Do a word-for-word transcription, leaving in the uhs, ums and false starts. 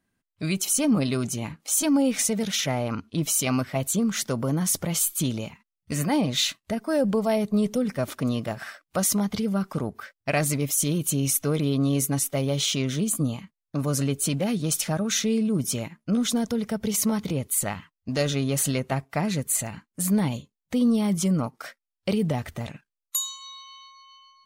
Ведь все мы люди, все мы их совершаем, и все мы хотим, чтобы нас простили. Знаешь, такое бывает не только в книгах. Посмотри вокруг. Разве все эти истории не из настоящей жизни? Возле тебя есть хорошие люди, нужно только присмотреться. Даже если так кажется, знай, ты не одинок. Редактор.